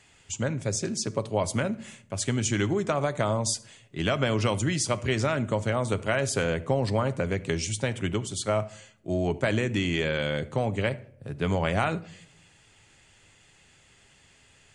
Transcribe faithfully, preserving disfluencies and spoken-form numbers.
Semaine facile, c'est pas trois semaines, parce que M. Legault est en vacances. Et là, ben aujourd'hui, il sera présent à une conférence de presse euh, conjointe avec Justin Trudeau. Ce sera au Palais des euh, Congrès de Montréal.